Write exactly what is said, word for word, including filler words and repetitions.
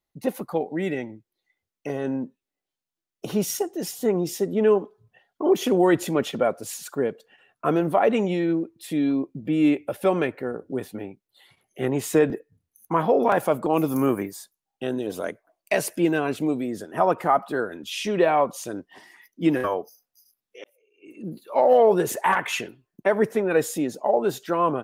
difficult reading. And he said this thing. He said, you know, I don't want you to worry too much about the script. I'm inviting you to be a filmmaker with me. And he said, my whole life I've gone to the movies, and there's like espionage movies and helicopter and shootouts and, you know, all this action. Everything that I see is all this drama.